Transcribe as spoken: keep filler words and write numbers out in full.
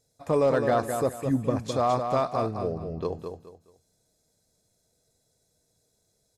la ragazza più baciata al mondo.